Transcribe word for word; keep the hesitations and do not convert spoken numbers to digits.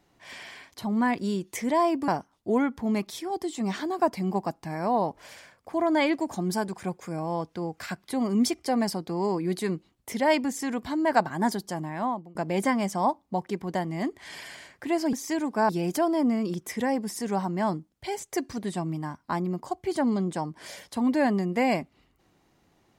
정말 이 드라이브가 올 봄의 키워드 중에 하나가 된 것 같아요. 코로나십구 검사도 그렇고요. 또 각종 음식점에서도 요즘 드라이브 스루 판매가 많아졌잖아요. 뭔가 매장에서 먹기보다는. 그래서 이 스루가 예전에는 이 드라이브 스루 하면 패스트푸드점이나 아니면 커피 전문점 정도였는데